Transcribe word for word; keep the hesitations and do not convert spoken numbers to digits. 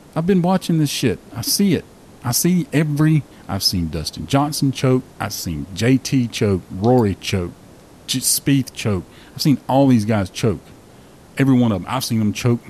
I've been watching this shit. I see it. I see every, I've seen Dustin Johnson choke. I've seen J T choke, Rory choke, Spieth choke. I've seen all these guys choke. Every one of them. I've seen them choke